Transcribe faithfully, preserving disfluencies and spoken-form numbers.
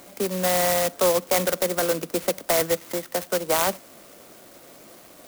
την, το Κέντρο Περιβαλλοντικής Εκπαίδευσης Καστοριάς.